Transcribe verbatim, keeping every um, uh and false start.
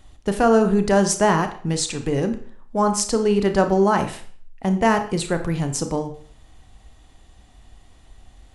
The fellow who does that, Mister Bibb, wants to lead a double life, and that is reprehensible.